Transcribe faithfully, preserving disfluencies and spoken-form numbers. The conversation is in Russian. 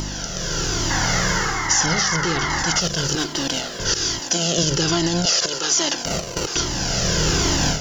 Слышь, Сбер, ты что там в натуре? Ты давай на них не базарь.